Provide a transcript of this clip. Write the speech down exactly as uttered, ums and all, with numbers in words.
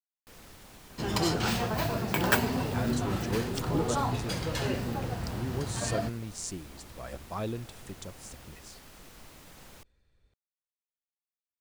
He was suddenly seized by a violent fit of sickness.